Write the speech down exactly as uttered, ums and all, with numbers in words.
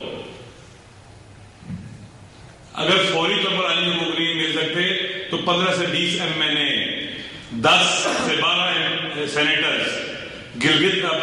अगर फौरी तौर पर आदमी को नहीं मिल सकते तो पंद्रह से बीस एम एन ए, दस से बारह सेनेटर्स गिलगित